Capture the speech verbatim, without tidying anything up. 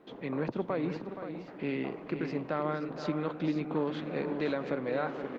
en nuestro país eh, que presentaban signos clínicos eh, de la enfermedad.